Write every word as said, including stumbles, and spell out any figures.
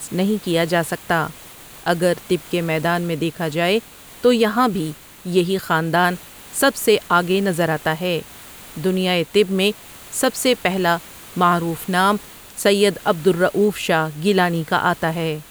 نہیں کیا جا سکتا۔ اگر طب کے میدان میں دیکھا جائے تو یہاں بھی یہی خاندان سب سے آگے نظر آتا ہے۔ دنیائے طب میں سب سے پہلا معروف نام سید عبدالرؤف شاہ گیلانی کا آتا ہے۔